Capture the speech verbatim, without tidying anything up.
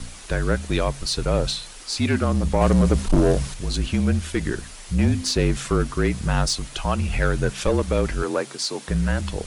Directly opposite us, seated on the bottom of the pool, was a human figure, nude save for a great mass of tawny hair that fell about her like a silken mantle.